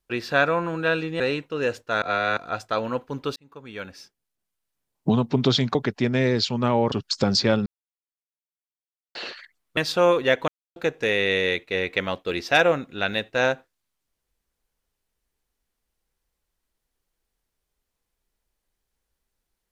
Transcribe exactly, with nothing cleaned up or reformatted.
autorizaron una línea de crédito de hasta, a- hasta uno punto cinco millones. uno punto cinco que tiene es un ahorro sustancial. Eso, ya con eso que te, que, que me autorizaron, la neta,